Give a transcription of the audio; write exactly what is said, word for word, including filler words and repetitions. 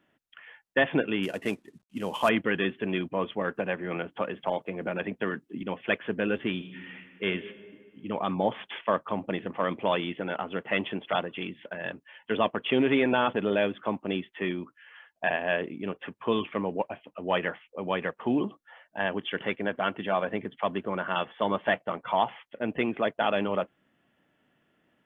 Definitely, I think, you know, hybrid is the new buzzword that everyone is, is talking about. I think there, you know, flexibility is, you know, a must for companies and for employees, and as retention strategies. Um, there's opportunity in that. It allows companies to, uh, you know, to pull from a, a wider, a wider pool, uh, which they're taking advantage of. I think it's probably going to have some effect on cost and things like that. I know that